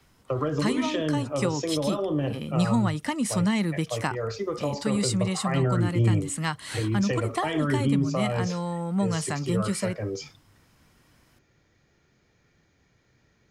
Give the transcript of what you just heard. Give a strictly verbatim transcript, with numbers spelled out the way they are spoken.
台湾海峡危機、日本はいかに備えるべきかというシミュレーションが行われたんですが、あのこれだいにかいでもね、あのモーガンさん言及されて